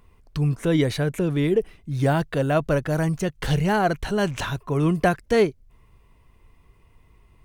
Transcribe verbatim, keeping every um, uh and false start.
तुमचं यशाचं वेड या कलाप्रकारांच्या खऱ्या अर्थाला झाकोळून टाकतंय.